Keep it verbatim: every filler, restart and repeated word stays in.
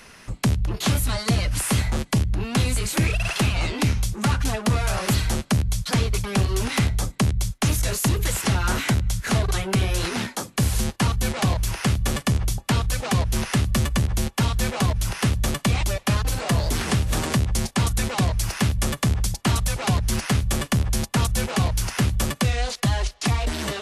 Kiss my lips, music's freaking. Rock my world, play the game. Disco superstar, call my name. Off the roll, off the roll, off the roll. Yeah, we're on the roll. Off the roll, off the roll, off the roll. Girls love techno.